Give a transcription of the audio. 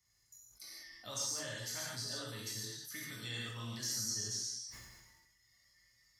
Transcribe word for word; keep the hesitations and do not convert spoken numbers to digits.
Elsewhere, the track was elevated, frequently over long distances.